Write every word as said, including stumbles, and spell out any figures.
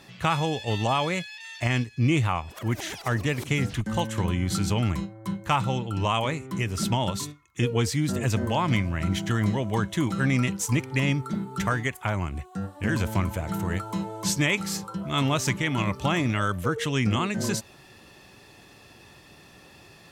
Kaho Olawe and Niha, which are dedicated to cultural uses only. Kaho Olawe is the smallest. It was used as a bombing range during World War Two, earning its nickname Target Island. There's a fun fact for you. Snakes, unless they came on a plane, are virtually non-existent.